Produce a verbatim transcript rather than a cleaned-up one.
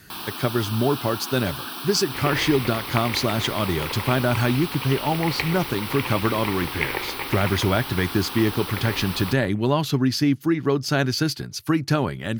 that covers more parts than ever. Visit carshield.com slash audio to find out how you can pay almost nothing for covered auto repairs. Drivers who activate this vehicle protection today will also receive free roadside assistance, free towing, and